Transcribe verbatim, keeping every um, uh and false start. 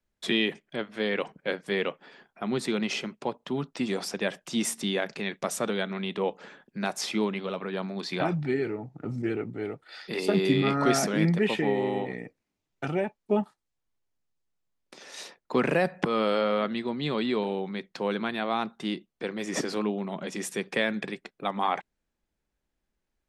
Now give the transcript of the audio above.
Sì, è vero, è vero. La musica unisce un po' tutti, ci sono stati artisti anche nel passato che hanno unito nazioni con la propria È musica vero, è vero, è vero. Senti, e ma questo veramente è proprio... invece rap? Col rap, eh, amico mio, io metto le mani avanti, per me esiste solo uno, esiste Kendrick Lamar.